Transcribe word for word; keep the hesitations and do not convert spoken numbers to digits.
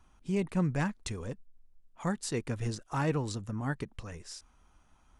He had come back to it, heartsick of his idols of the marketplace.